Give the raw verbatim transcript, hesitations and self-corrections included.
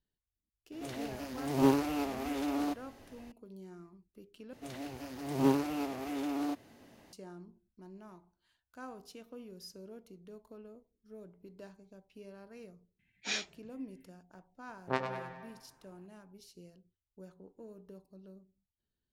Kic man dok tung kunyango pi cam manok ka ociko yo Soroti Dokolo road pi dakika pyera aryo nyo kilomita apar wiye abic tone abicel wek oo Dokolo.